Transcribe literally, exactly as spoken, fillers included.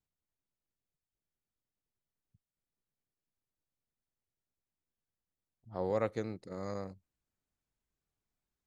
هورك انت اه.